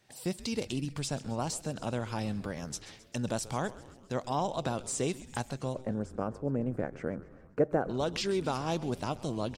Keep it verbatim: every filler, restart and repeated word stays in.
fifty to eighty percent less than other high-end brands. And the best part? They're all about safe, ethical, and responsible manufacturing. Get that luxury vibe without the luxury.